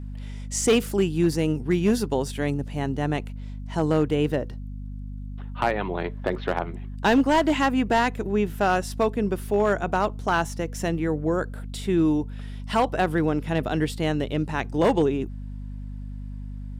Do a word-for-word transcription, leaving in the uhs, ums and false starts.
safely using reusables during the pandemic. Hello, David. Hi, Emily. Thanks for having me. I'm glad to have you back. We've uh, spoken before about plastics and your work to help everyone kind of understand the impact globally.